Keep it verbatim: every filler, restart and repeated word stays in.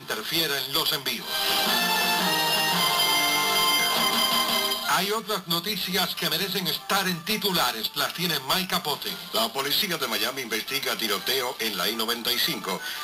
interfiera en los envíos. Hay otras noticias que merecen estar en titulares. Las tiene Mike Capote. La policía de Miami investiga tiroteo en la I noventa y cinco.